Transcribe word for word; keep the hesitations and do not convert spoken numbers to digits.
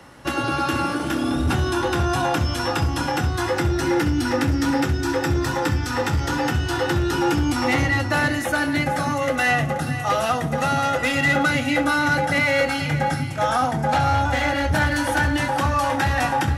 तेरे दर्शन को मैं आऊंगा, फिर महिमा तेरी गाऊंगा।